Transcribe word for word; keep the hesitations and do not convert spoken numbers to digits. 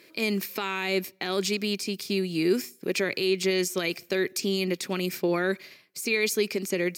in five L G B T Q youth, which are ages like thirteen to twenty-four, seriously considered